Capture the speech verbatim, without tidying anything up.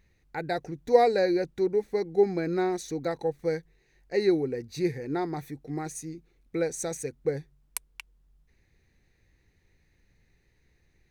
Aɖakutoa le ɣetoɖoƒe gome na sogakɔƒe eye wòle dziehe na Mafikumasi kple Sasekpe.